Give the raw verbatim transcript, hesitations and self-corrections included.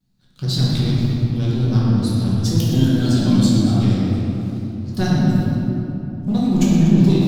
같이 함께 이야기를 나눠보겠습니다. 네, 안녕하세요. 반갑습니다. 네. 일단 호남이 뭐 좀